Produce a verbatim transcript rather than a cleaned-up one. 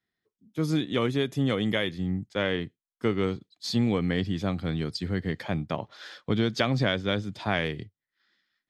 就是有一些听友应该已经在各个新闻媒体上可能有机会可以看到，我觉得讲起来实在是太